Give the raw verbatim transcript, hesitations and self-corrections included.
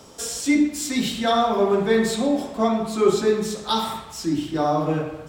siebzig Jahre und wenn es hochkommt, so sind es achtzig Jahre